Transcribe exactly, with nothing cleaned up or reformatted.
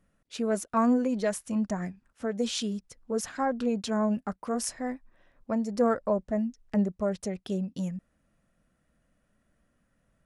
She was only just in time, for the sheet was hardly drawn across her when the door opened and the porter came in.